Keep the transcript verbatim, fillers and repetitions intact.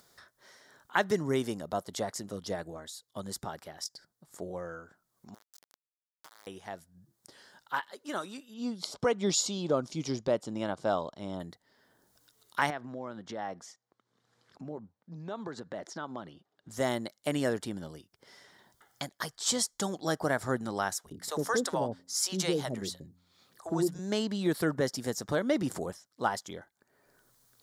I've been raving about the Jacksonville Jaguars on this podcast for I have I you know, you, you spread your seed on futures bets in the N F L, and I have more on the Jags, more numbers of bets, not money, than any other team in the league. And I just don't like what I've heard in the last week. So, so first, first of all, C J Henderson, who was maybe your third best defensive player, maybe fourth last year.